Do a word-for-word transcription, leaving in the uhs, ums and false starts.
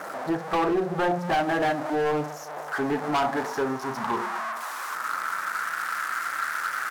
is produced by Standard and Poor's Credit Market Services Group.